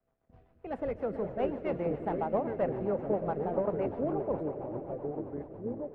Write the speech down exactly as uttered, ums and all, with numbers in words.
Y la selección sub veinte de El Salvador perdió con marcador de uno por uno.